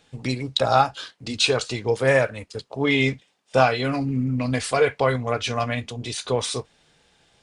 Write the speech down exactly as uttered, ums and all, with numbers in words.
abilità di certi governi, per cui, sai, io non, non ne fare poi un ragionamento, un discorso